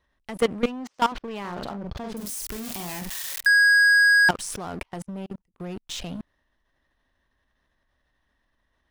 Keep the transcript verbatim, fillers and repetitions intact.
as it rings softly out on the pleasant spring air. Out slug has made the great change.